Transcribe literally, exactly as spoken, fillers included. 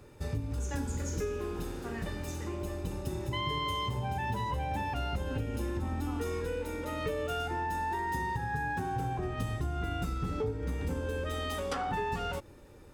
Det svenska systemet har även inspirerat.